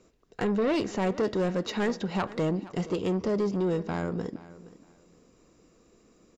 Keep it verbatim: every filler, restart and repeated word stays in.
I'm very excited to have a chance to help them as they enter this new environment.